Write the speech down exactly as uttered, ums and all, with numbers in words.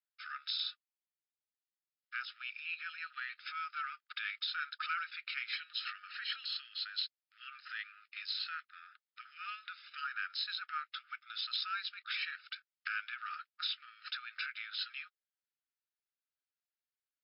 conference. As we eagerly await further updates and clarifications from official sources, one thing is certain: the world of finance is about to witness a seismic shift, and Iraq's move to introduce a new